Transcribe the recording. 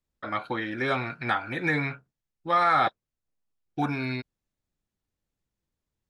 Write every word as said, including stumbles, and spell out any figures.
จะมาคุยเรื่องหนังนิดนึงว่าคุณ